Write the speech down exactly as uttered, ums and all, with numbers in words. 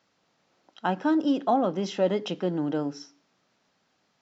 I can't eat all of this Shredded Chicken Noodles